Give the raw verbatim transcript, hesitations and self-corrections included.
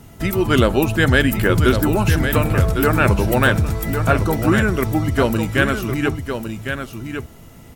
De la Voz de América, de desde Washington, de América, Leonardo Bonet. Al concluir en República Dominicana su gira